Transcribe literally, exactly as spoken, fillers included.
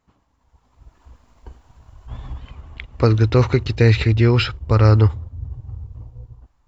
подготовка китайских девушек к параду